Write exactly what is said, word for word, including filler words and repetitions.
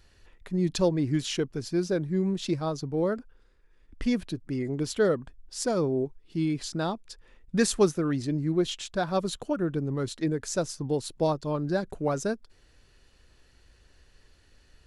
Can you tell me whose ship this is and whom she has aboard?" Peeved at being disturbed. "So," he snapped, "this was the reason you wished to have us quartered in the most inaccessible spot on deck, was it?"